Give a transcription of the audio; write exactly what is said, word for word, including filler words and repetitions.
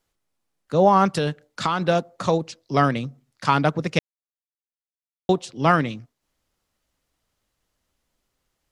Go on to Conduct Coach Learning, Conduct with a K, Coach Learning.